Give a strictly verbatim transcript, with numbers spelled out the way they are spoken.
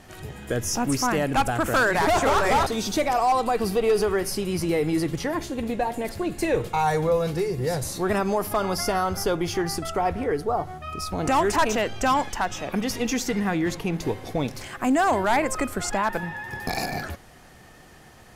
That's, That's we fine. stand in That's the background. That's preferred, actually. So you should check out all of Michael's videos over at C D Z A Music, but you're actually going to be back next week, too. I will indeed, yes. We're going to have more fun with sound, so be sure to subscribe here as well. This one. Don't touch came... it. Don't touch it. I'm just interested in how yours came to a point. I know, right? It's good for stabbing.